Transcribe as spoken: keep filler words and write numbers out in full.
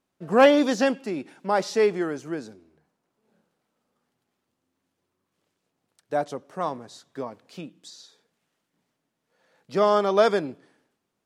The grave is empty. My Savior is risen. That's a promise God keeps. John eleven,